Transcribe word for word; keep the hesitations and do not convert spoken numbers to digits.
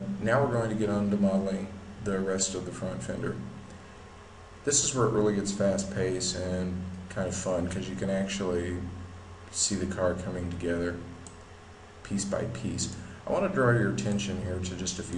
Now we're going to get on to modeling the rest of the front fender. This is where it really gets fast-paced and kind of fun, because you can actually see the car coming together piece by piece. I want to draw your attention here to just a few